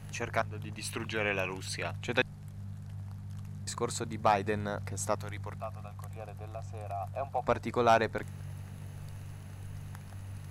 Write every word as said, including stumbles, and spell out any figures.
cercando di distruggere la Russia. C'è da il discorso di Biden, che è stato riportato dal Corriere della Sera, è un po' particolare perché